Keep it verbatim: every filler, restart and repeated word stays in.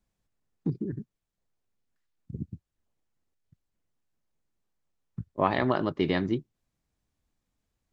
Ủa, em mượn một tỷ để làm gì?